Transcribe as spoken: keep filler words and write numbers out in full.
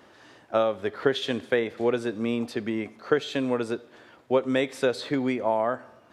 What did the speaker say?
of the Christian faith. What does it mean to be Christian? What is it? What makes us who we are?